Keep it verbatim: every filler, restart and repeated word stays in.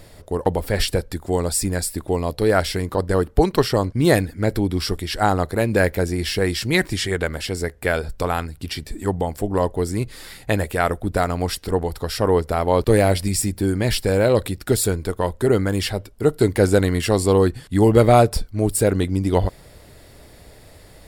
akkor abba festettük volna, színeztük volna a tojásainkat, de hogy pontosan milyen metódusok is állnak rendelkezésre, és miért is érdemes ezekkel talán kicsit jobban foglalkozni, ennek járok utána most Robotka Saroltával, tojásdíszítő mesterrel, akit köszöntök a körömben, és hát rögtön kezdeném is azzal, hogy jól bevált módszer még mindig a